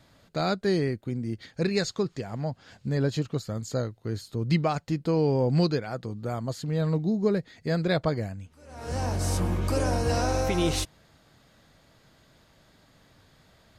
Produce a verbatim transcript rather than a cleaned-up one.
e quindi riascoltiamo nella circostanza questo dibattito moderato da Massimiliano Gugole e Andrea Pagani. Finisce.